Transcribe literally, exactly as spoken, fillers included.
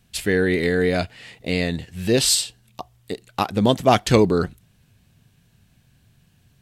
Ferry area. And this, uh, the month of October